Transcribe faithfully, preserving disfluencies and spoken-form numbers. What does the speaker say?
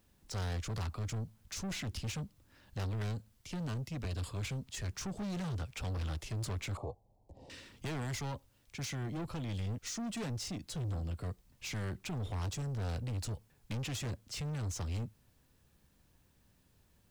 在主打歌中出世提升，两个人天南地北的和声却出乎意料地成为了天作之合。也有人说，这是尤克里里书卷气最浓的歌，是郑华娟的力作，林志炫清亮嗓音。